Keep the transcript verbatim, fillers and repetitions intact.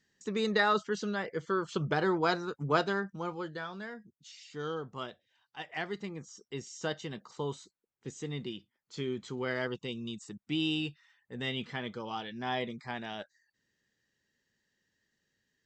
to be in Dallas for some night for some better weather weather when we're down there? Sure, but I, everything is is such in a close vicinity to to where everything needs to be, and then you kind of go out at night and kind of